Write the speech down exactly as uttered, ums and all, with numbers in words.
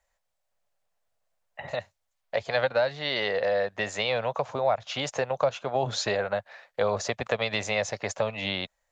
É que, na verdade, é, desenho, eu nunca fui um artista e nunca acho que eu vou ser, né? Eu sempre também desenho essa questão de